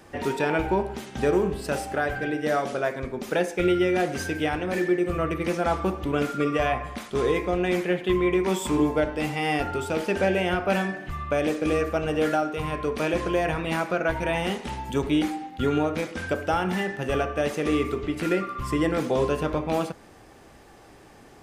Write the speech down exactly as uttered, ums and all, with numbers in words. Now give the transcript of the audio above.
तो चैनल को जरूर सब्सक्राइब कर लीजिएगा और बेल आइकन को प्रेस कर लीजिएगा, जिससे कि आने वाली वीडियो को नोटिफिकेशन आपको तुरंत मिल जाए। तो एक और नई इंटरेस्टिंग वीडियो को शुरू करते हैं। तो सबसे पहले यहाँ पर हम पहले प्लेयर पर नज़र डालते हैं। तो पहले प्लेयर हम यहाँ पर रख रहे हैं जो कि युवा के कप्तान हैं फजल अख्तर। चलिए, तो पिछले सीजन में बहुत अच्छा परफॉर्मेंस